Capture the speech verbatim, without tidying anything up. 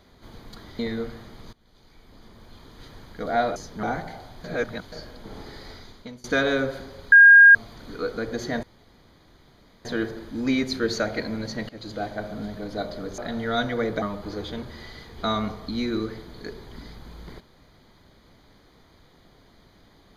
You go out, back, instead of like this hand sort of leads for a second and then this hand catches back up and then it goes out to it, and you're on your way back to normal position. Um, you